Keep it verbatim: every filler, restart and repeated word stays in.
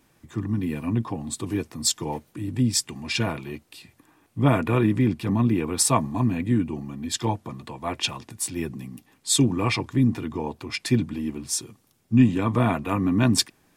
kulminerande konst och vetenskap i visdom och kärlek, världar i vilka man lever samman med gudomen i skapandet av världsalltets ledning, solars och vintergators tillblivelse, nya världar med mänsklig